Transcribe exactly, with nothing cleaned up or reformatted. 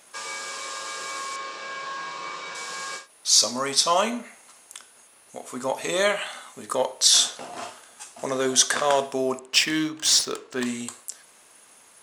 Summary time. What have we got here? We've got one of those cardboard tubes that the